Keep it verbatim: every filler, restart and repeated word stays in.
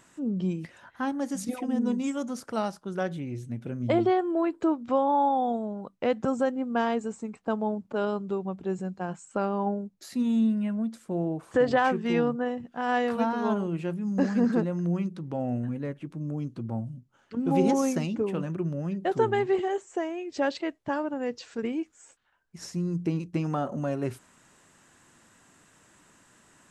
Ai, mas esse de filme é no uns. nível dos clássicos da Disney pra Ele mim. é muito bom. É dos animais assim que estão montando uma apresentação. Sim, é muito Você fofo. já viu, Tipo, né? Ai, é muito bom. claro, já vi muito, ele é muito bom. Ele é, tipo, muito bom. Eu vi recente, eu Muito. lembro Eu também muito. vi recente. Acho que ele tava na Netflix. E sim, tem, tem uma, uma elefante